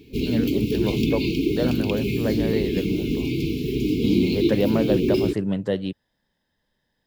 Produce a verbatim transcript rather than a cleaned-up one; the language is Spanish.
en el, entre los top de las mejores playas de- del mundo. Y estaría Margarita fácilmente allí.